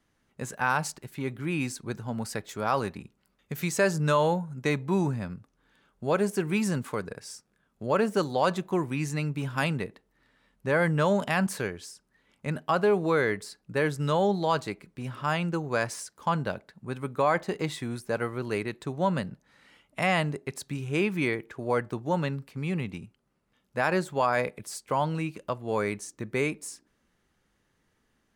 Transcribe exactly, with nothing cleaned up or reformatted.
is asked if he agrees with homosexuality. If he says no, they boo him. What is the reason for this? What is the logical reasoning behind it? There are no answers. In other words, there's no logic behind the West's conduct with regard to issues that are related to women and its behavior toward the woman community. That is why it strongly avoids debates